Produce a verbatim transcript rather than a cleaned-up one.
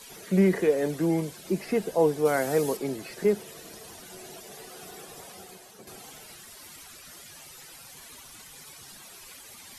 vliegen en doen. Ik zit als het ware helemaal in die strip.